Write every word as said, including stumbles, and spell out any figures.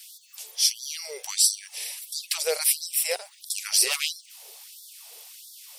consiguieron pues puntos de referencia y los lleven